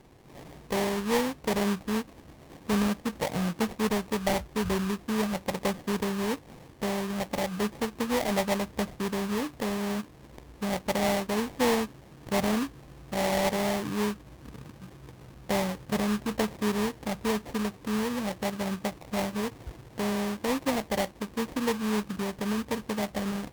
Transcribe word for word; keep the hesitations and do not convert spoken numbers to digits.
तो ये करण की सिन्हा की तस्वीरों के बाद की दिल्ली की यहाँ पर तस्वीरें हैं। तो यहाँ पर आप देख सकते हैं अलग अलग तस्वीरें हैं। तो यहाँ पर आ गई है करण और ये करण की तस्वीरें काफ़ी अच्छी लगती है। यहाँ पर डांस अच्छा है। तो वही यहाँ पर आपको कैसी लगी ये वीडियो कमेंट करके बताना।